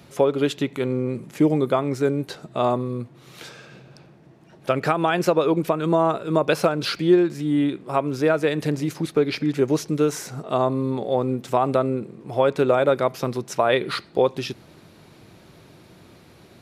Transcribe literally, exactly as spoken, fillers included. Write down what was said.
folgerichtig in Führung gegangen sind. Ähm, Dann kam Mainz aber irgendwann immer, immer besser ins Spiel. Sie haben sehr, sehr intensiv Fußball gespielt, wir wussten das. Ähm, und waren dann heute leider, gab es dann so zwei sportliche